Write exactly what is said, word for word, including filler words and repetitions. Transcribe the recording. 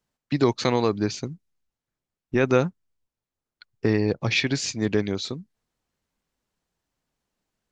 bir doksan olabilirsin. Ya da e, aşırı sinirleniyorsun.